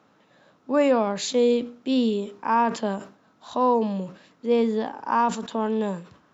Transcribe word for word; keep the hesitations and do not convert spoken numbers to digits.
Will she be at home this afternoon?